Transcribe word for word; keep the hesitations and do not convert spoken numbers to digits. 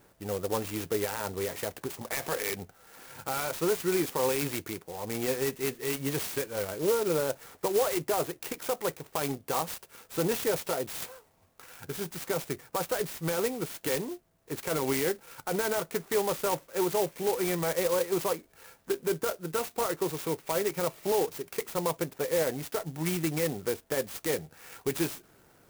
you know, the ones used by your hand where you actually have to put some effort in. Uh, so this really is for lazy people. I mean, it, it, it, you just sit there like, blah, blah, blah. But what it does, it kicks up like a fine dust. So initially I started, this is disgusting, but I started smelling the skin. It's kind of weird. And then I could feel myself, it was all floating in my, it, it was like, the, the, the dust particles are so fine, it kind of floats, it kicks them up into the air, and you start breathing in this dead skin, which is